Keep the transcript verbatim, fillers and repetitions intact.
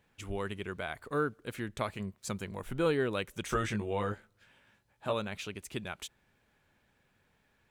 war to get her back. Or if you're talking something more familiar, like the Trojan War, Helen actually gets kidnapped.